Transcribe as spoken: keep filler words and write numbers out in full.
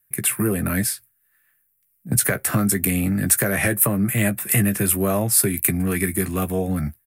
It's really nice. It's got tons of gain. It's got a headphone amp in it as well, so you can really get a good level and